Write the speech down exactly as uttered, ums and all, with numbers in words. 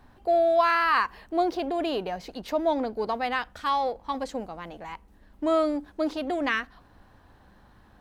กูว่ามึงคิดดูดิเดี๋ยวอีกชั่วโมงหนึ่งกูต้องไปเข้าห้องประชุมกับมันอีกแล้วมึงมึงคิดดูนะ